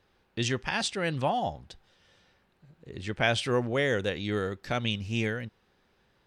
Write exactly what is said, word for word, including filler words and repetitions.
Is your pastor involved? Is your pastor aware that you're coming here?